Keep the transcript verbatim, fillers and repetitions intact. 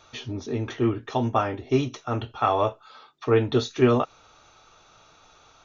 applications include combined heat and power for industrial